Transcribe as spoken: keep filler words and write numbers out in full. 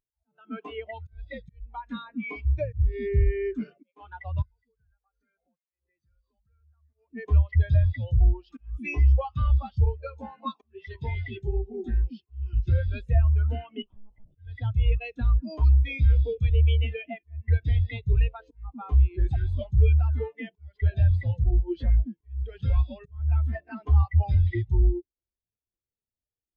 Ça me diront que c'est une banalité. Mais en attendant, les blanches, tes lèvres sont rouges. Si je vois un facho devant moi, obligé qu'on s'y bouge. Je me sers de mon micro, je me servirai d'un outil pour éliminer le F N, le P N et tous les fachos à Paris. Les yeux sont bleus, ta peau est blanche, tes lèvres sont rouges. Ce que je vois au lointain, c'est un drapeau qui bouge.